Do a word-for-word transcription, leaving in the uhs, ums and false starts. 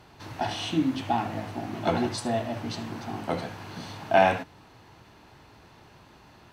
a huge barrier for me, okay. and it's there every single time. Okay. And